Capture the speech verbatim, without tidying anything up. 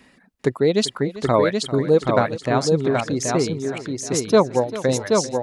The greatest Greek poet who lived about a thousand years B C is still world famous.